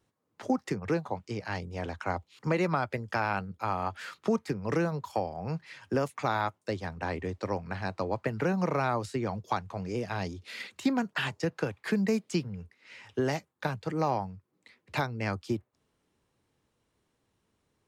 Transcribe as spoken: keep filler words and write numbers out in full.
พูดถึงเรื่องของ เอ ไอ เนี่ยแหละครับไม่ได้มาเป็นการพูดถึงเรื่องของ Lovecraft แต่อย่างใดโดยตรงนะฮะแต่ว่าเป็นเรื่องราวสยองขวัญของ เอ ไอ ที่มันอาจจะเกิดขึ้นได้จริงและการทดลองทางแนวคิด